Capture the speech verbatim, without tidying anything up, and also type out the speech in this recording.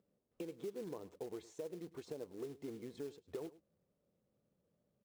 In a given month, over seventy percent of LinkedIn users don't